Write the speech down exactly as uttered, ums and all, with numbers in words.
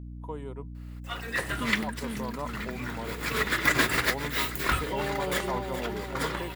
koyuyorum. Bir hafta sonra on numara. Onun şey on numara şalgam oluyor. Onun tek